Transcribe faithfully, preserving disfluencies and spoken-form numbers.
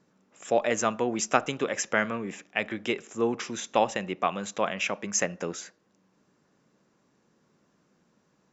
for example we starting to experiment with aggregate flow through stores and department store and shopping centres